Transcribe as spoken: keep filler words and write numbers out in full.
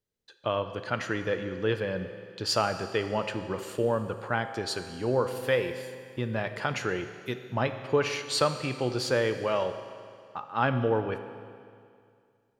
of the country that you live in decide that they want to reform the practice of your faith in that country, it might push some people to say, well, I- I'm more with